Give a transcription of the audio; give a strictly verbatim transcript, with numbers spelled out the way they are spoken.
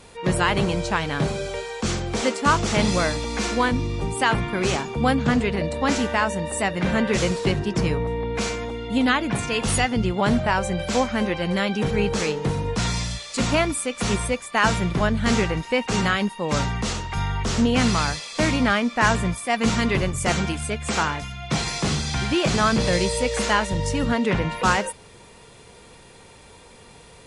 residing in China. The top ten were: one. South Korea, one hundred twenty thousand seven hundred fifty-two. United States, seventy-one thousand four hundred ninety-three. three. Japan, sixty-six thousand one hundred fifty-nine. four. Myanmar, thirty-nine thousand seven hundred seventy-six. five. Vietnam, thirty-six thousand two hundred five.